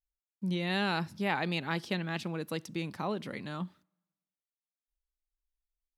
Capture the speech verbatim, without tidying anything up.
Yeah. Yeah. I mean, I can't imagine what it's like to be in college right now.